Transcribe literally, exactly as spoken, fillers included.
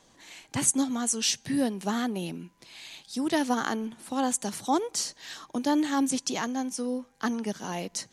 Das nochmal so spüren, wahrnehmen. Judah war an vorderster Front und dann haben sich die anderen so angereiht.